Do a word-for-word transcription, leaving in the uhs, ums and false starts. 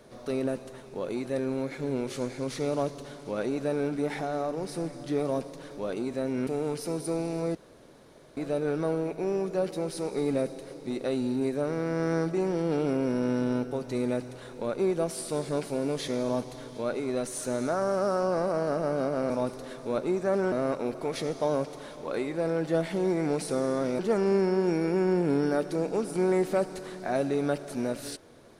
وإذا الوحوش حشرت وإذا البحار سجرت وإذا النفوس زوجت إذا الموءودة سئلت بأي ذنب قتلت وإذا الصحف نشرت وإذا السماء وإذا الماء كشطت وإذا الجحيم سعرت الجنة أزلفت علمت نفس